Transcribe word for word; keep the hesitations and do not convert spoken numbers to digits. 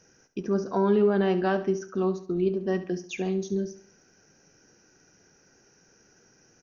It was only when I got this close to it that the strangeness